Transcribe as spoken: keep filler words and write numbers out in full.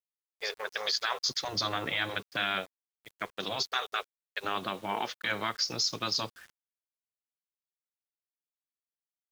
nichts mit dem Islam zu tun, sondern eher mit, äh, ich glaube, mit Russland, da, genau da, wo er aufgewachsen ist oder so.